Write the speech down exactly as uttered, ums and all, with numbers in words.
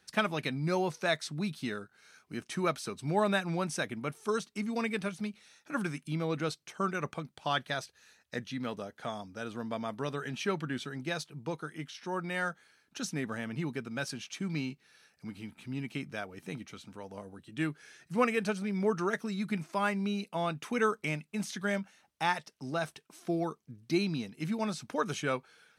It's kind of like a no-effects week here. We have two episodes. More on that in one second. But first, if you want to get in touch with me, head over to the email address turnedoutapunkpodcast at gmail dot com. That is run by my brother and show producer and guest booker extraordinaire, Tristan Abraham, and he will get the message to me, and we can communicate that way. Thank you, Tristan, for all the hard work you do. If you want to get in touch with me more directly, you can find me on Twitter and Instagram at Left for Damien. If you want to support the show,